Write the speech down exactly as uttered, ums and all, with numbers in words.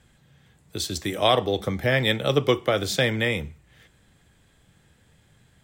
This is the Audible companion of the book by the same name.